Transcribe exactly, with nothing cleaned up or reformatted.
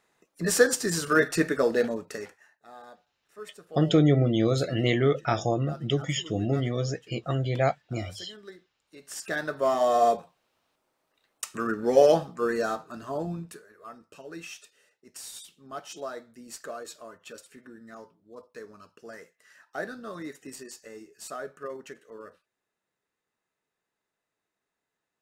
In a sense, this is very typical demo tape. Antonio Muñoz naît le à Rome d'Augusto Muñoz et Angela Neri. It's kind of uh, very raw, very uh, unhoned, unpolished. It's much like these guys are just figuring out what they want to play. I don't know if this is a side project or a